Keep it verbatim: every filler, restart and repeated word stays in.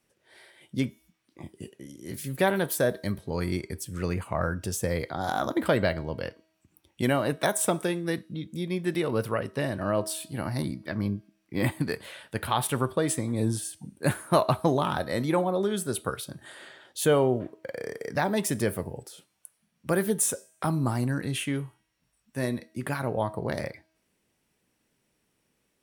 You if you've got an upset employee, it's really hard to say, uh, let me call you back in a little bit. You know, if that's something that you, you need to deal with right then, or else, you know, hey, I mean, yeah, the, the cost of replacing is a lot and you don't want to lose this person. So uh, that makes it difficult. But if it's a minor issue, then you got to walk away.